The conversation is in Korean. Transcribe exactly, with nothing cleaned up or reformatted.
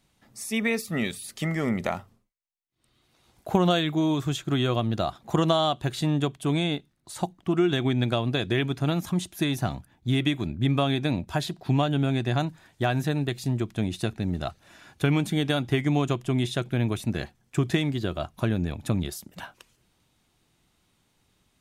씨비에스 뉴스 김경우입니다. 코로나십구 소식으로 이어갑니다. 코로나 백신 접종이 속도를 내고 있는 가운데 내일부터는 삼십 세 이상, 예비군, 민방위 등 팔십구만여 명에 대한 얀센 백신 접종이 시작됩니다. 젊은 층에 대한 대규모 접종이 시작되는 것인데 조태임 기자가 관련 내용 정리했습니다.